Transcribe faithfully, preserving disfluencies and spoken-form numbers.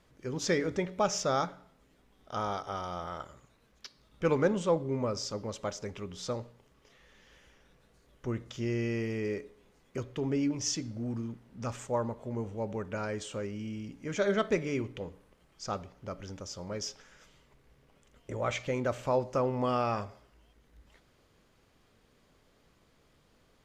Eu não sei, eu tenho que passar a, a pelo menos algumas, algumas partes da introdução, porque eu tô meio inseguro da forma como eu vou abordar isso aí. Eu já, eu já peguei o tom, sabe, da apresentação, mas eu acho que ainda falta uma...